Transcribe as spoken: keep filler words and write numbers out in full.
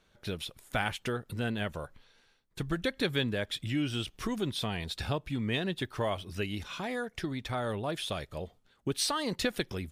faster than ever. The Predictive Index uses proven science to help you manage across the hire-to-retire life cycle with scientifically